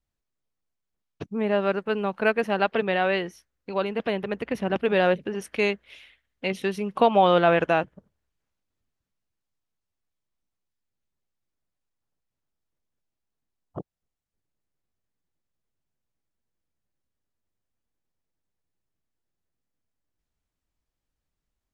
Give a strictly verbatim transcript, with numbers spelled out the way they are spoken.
Mira, Eduardo, pues no creo que sea la primera vez. Igual independientemente que sea la primera vez, pues es que eso es incómodo, la verdad.